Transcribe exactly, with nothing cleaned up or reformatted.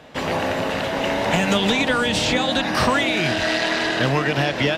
And the leader is Sheldon Creed. And we're going to have yet